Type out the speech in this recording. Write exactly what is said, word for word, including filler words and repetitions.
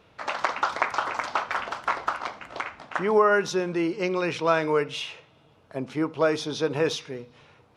Few words in the English language and few places in history